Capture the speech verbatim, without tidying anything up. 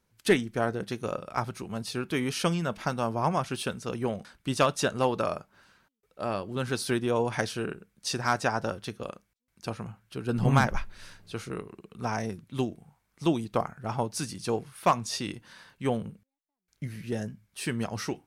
这一边的这个 U P 主们其实对于声音的判断往往是选择用比较简陋的呃，无论是 三 D O 还是其他家的这个叫什么就人头麦吧、嗯、就是来录录一段，然后自己就放弃用语言去描述，